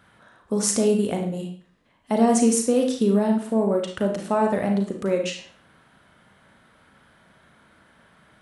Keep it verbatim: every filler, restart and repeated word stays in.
will stay the enemy." And as he spake, he ran forward toward the farther end of the bridge.